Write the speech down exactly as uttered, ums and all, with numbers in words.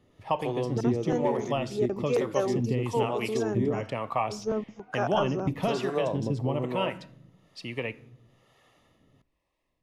helping businesses do more with less, close their books in days, not weeks, and drive down costs. And one, because your business is one of a kind. So you get a